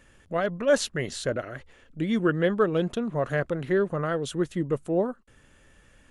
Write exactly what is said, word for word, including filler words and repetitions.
"Why, bless me," said I, "do you remember, Linton, what happened here when I was with you before?"